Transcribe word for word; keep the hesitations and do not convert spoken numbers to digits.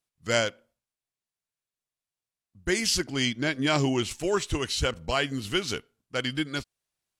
that basically Netanyahu was forced to accept Biden's visit, that he didn't necessarily